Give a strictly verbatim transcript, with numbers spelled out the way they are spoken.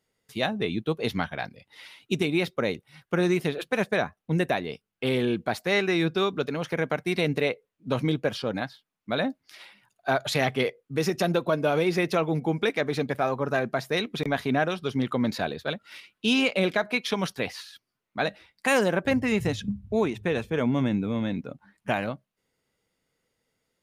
de YouTube es más grande y te irías por ahí. Pero dices, espera, espera, un detalle. El pastel de YouTube lo tenemos que repartir entre dos mil personas, ¿vale? Uh, o sea que ves echando, cuando habéis hecho algún cumple, que habéis empezado a cortar el pastel, pues imaginaros dos mil comensales, ¿vale? Y el cupcake somos tres, ¿vale? Claro, de repente dices, uy, espera, espera, un momento, un momento. Claro.